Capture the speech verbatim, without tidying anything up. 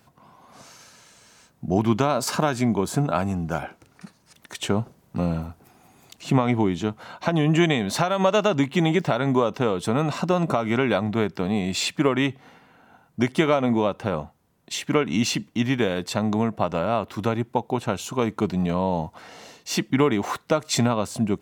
모두 다 사라진 것은 아닌 달. 그쵸? 네. 희망이 보이죠. 한윤주님, 사람마다 다 느끼는 게 다른 것 같아요. 저는 하던 가게를 양도했더니 십일월이 늦게 가는 것 같아요. 십일월 이십일일에 잔금을 받아야 두 다리 뻗고 잘 수가 있거든요. 십일월이 후딱 지나갔으면